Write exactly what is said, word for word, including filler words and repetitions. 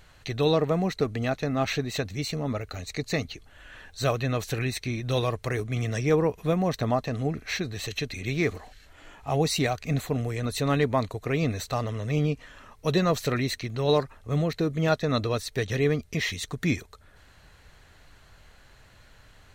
Ті долар ви можете обміняти на шістдесят вісім американських центів. За один австралійський долар при обміні на євро ви можете мати нуль цілих шістдесят чотири євро. А ось як інформує Національний банк України станом на нині, один австралійський долар ви можете обміняти на двадцять п'ять гривень і шість копійок.